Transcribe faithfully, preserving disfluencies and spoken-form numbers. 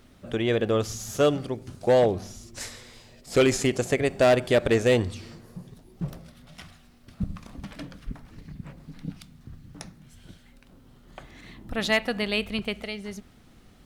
Diretoria, vereador Sandro Gols. Solicita a secretária que apresente. Projeto de Lei trinta e três